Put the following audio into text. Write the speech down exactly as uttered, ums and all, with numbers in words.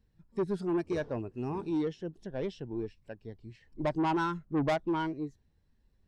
Ty tu są jaki atomek, no i jeszcze, czekaj, jeszcze był jeszcze taki jakiś. Batmana, był Batman i